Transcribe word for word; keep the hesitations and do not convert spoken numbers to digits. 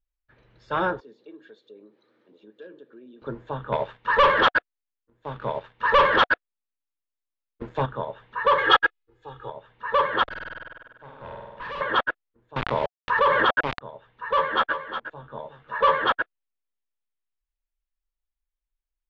Science is interesting, and if you don't agree, you can fuck off. Fuck off. Fuck off. Fuck off. Fuck off. Fuck off. Fuck off.